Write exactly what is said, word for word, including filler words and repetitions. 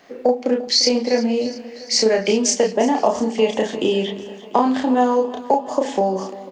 oproepsentrum hê, sodat dienste binne agt en veertig uur aangemeld, opgevolg